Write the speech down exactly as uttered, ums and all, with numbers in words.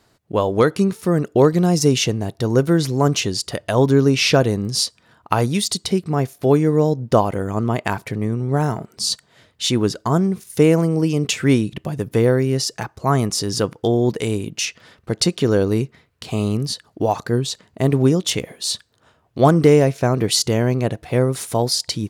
While working for an organization that delivers lunches to elderly shut-ins, I used to take my four-year-old daughter on my afternoon rounds. She was unfailingly intrigued by the various appliances of old age, particularly canes, walkers, and wheelchairs. One day I found her staring at a pair of false teeth